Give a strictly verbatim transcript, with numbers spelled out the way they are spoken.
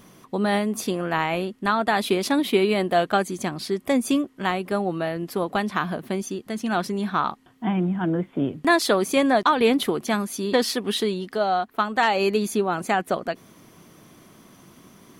我们请来南澳大学商学院的高级讲师邓欣来跟我们做观察和分析。邓欣老师你好。哎，你好 Lucy。 那首先呢，澳联储降息，这是不是一个房贷利息往下走的？